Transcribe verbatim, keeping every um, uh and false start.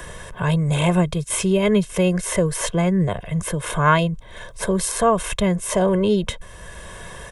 I never did see anything so slender and so fine, so soft and so neat.